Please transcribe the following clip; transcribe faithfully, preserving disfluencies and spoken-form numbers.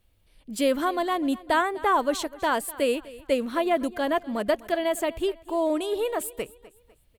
जेव्हा मला नितांत आवश्यकता असते तेव्हा या दुकानात मदत करण्यासाठी कोणीही नसते.